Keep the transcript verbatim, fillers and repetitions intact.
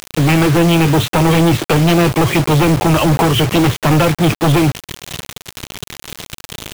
vymezení nebo stanovení zpevněné plochy pozemku na úkor, řekněme, standardních pozemků.